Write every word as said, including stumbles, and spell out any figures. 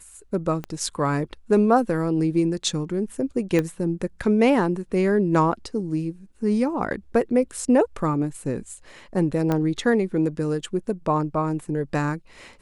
steps above described, the mother, on leaving the children, simply gives them the command that they are not to leave the yard, but makes no promises. And then, on returning from the village with the bonbons in her bag,